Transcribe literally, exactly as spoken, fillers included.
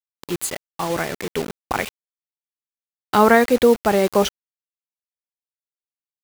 itse Aurajoki-tuuppari. Aurajoki-tuuppari ei koskaan